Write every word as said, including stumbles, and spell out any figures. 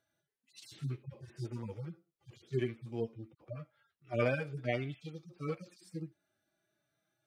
ścisły popis sezonowy, w rynku było półtora, ale wydaje mi się, że to cały czas jest